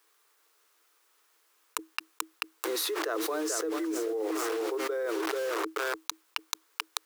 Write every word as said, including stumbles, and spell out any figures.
Nsu da bɔnsa bi mu wɔ ɔbaa mu.